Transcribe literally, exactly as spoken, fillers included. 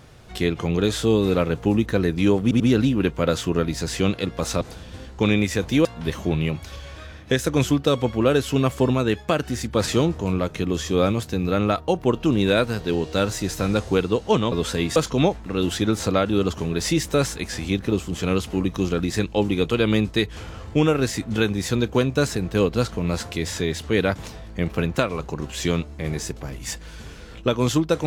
que el Congreso de la República le dio vía libre para su realización el pasado con iniciativa de junio. Esta consulta popular es una forma de participación con la que los ciudadanos tendrán la oportunidad de votar si están de acuerdo o no, como reducir el salario de los congresistas, exigir que los funcionarios públicos realicen obligatoriamente una rendición de cuentas, entre otras con las que se espera enfrentar la corrupción en ese país. La consulta